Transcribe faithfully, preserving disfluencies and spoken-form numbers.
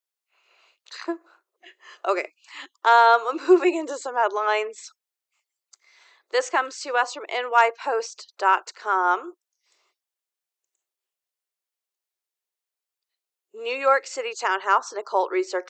Okay, um, moving into some headlines. This comes to us from N Y Post dot com. New York City townhouse and occult research